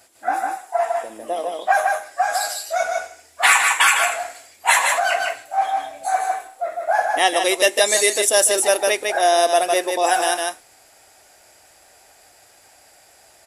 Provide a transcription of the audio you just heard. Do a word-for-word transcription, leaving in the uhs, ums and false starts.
Ganda oh. Yan, located kami dito sa Silver Creek, uh, Barangay Bukuhan, ha.